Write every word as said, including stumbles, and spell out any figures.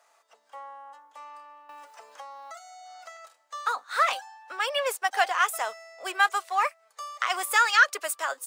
Oh, hi. My name is Makoto Aso. We met before? I was selling octopus pellets